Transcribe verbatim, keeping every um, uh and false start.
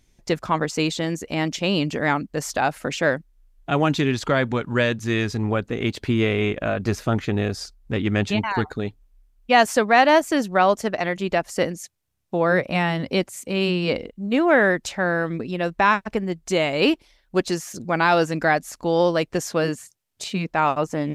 conversations and change around this stuff for sure. I want you to describe what REDS is and what the H P A uh, dysfunction is that you mentioned yeah. quickly. Yeah, so RED-S is relative energy deficit in sport, and it's a newer term. You know, back in the day, which is when I was in grad school, like this was two thousand